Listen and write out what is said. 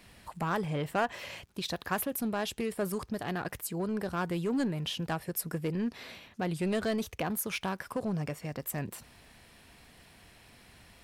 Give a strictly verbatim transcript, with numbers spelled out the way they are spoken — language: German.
Wahlhelfer. Die Stadt Kassel zum Beispiel versucht mit einer Aktion gerade junge Menschen dafür zu gewinnen, weil Jüngere nicht ganz so stark Corona-gefährdet sind.